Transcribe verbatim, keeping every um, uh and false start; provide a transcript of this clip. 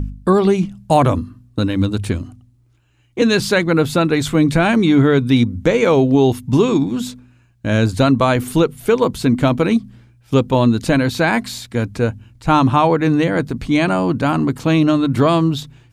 Early Autumn, the name of the tune. In this segment of Sunday Swing Time, you heard the Beowulf Blues, as done by Flip Phillips and Company. Flip on the tenor sax, got uh, Tom Howard in there at the piano, Don McLean on the drums,